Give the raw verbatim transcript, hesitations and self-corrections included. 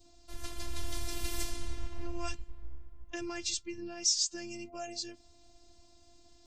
You know what? That might just be the nicest thing anybody's ever